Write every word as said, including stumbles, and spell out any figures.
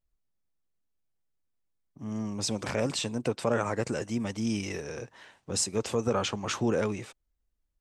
مم. بس ما تخيلتش ان انت بتتفرج على الحاجات القديمة دي، آه، بس جاد فاذر عشان مشهور قوي.